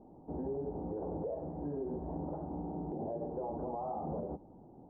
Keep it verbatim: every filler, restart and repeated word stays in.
Just that truth. And don't come off like